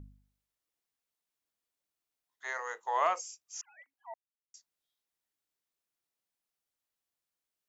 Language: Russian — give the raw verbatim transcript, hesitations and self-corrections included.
первый класс